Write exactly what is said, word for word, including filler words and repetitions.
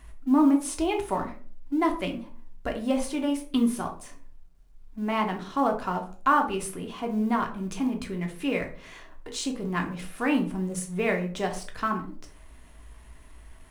Moments stand for nothing but yesterday's insult. Madame Holikov obviously had not intended to interfere, but she could not refrain from this very just comment.